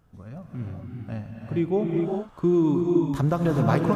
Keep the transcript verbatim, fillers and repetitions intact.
거예요. 음. 네. 그리고 그 담당자들 마이크로